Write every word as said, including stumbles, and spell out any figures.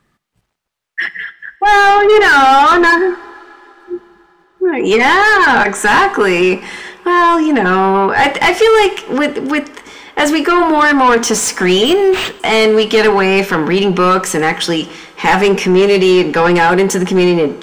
Well, you know, not, yeah, exactly. Well, you know, I, I feel like with with as we go more and more to screens and we get away from reading books and actually having community and going out into the community and